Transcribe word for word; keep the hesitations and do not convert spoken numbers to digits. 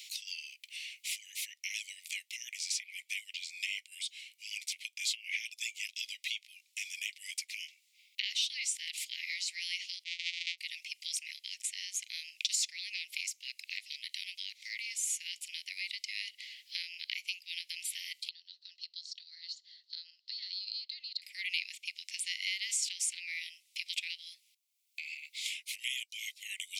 club for, for either of their parties. It seemed like they were just neighbors who wanted to put this on. How did they get other people in the neighborhood to come? Ashley said flyers really help get in people's mailboxes. Um, just scrolling on Facebook, I found a ton of block parties, so that's another way to do it. Um, I think one of them said, you know, knock on people's doors. Um, but yeah, you, you do need to coordinate with people because it, it is still summer and people travel. Mm, for me, a block party was